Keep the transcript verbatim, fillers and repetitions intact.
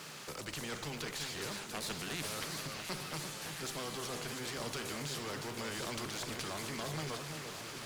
een beetje meer context geven. Alsjeblieft. Dat is maar wat we op televisie altijd doen. Zo, ik hoop mijn antwoord is niet te lang gemaakt, maar